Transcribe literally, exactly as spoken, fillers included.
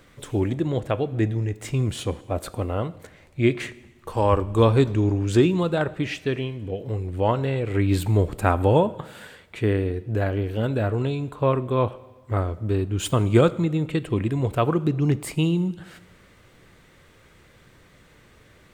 تولید محتوا بدون تیم صحبت کنم، یک کارگاه دو روزه‌ای ما در پیش داریم با عنوان ریز محتوا که دقیقاً درون این کارگاه ما به دوستان یاد میدیم که تولید محتوا رو بدون تیم